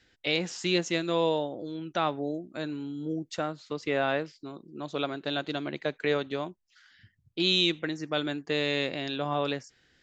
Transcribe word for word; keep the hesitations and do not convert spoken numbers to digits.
Es, sigue siendo un tabú en muchas sociedades, no, no solamente en Latinoamérica, creo yo, y principalmente en los adolescentes.